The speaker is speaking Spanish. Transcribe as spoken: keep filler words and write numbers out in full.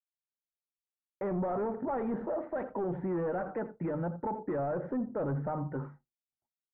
En varios países se considera que tiene propiedades interesantes.